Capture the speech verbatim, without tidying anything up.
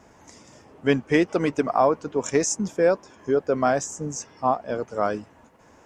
Wenn Peter mit dem Auto durch Hessen fährt, hört er meistens H R drei.